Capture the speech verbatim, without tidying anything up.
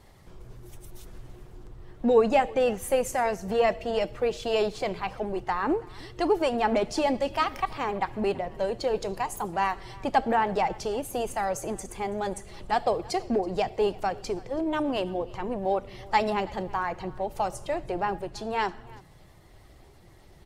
Buổi giao tiền Caesars vê i pê Appreciation hai không một tám. Thưa quý vị, nhằm để tri ân tới các khách hàng đặc biệt đã tới chơi trong các sòng bar, thì tập đoàn giải trí Caesars Entertainment đã tổ chức buổi dạ tiệc vào chiều thứ năm ngày một tháng mười một tại nhà hàng Thần Tài, thành phố Foster, tiểu bang Virginia.